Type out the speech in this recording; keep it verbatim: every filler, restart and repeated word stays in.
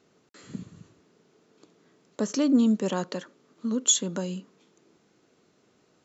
последний император лучшие бои